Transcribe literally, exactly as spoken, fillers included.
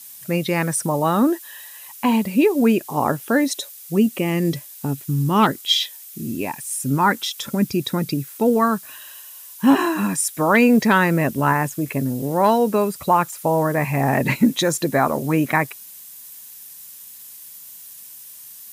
Me, Janice Malone, and here we are, first weekend of March. Yes, March twenty twenty-four. Ah, springtime at last. We can roll those clocks forward ahead in just about a week. I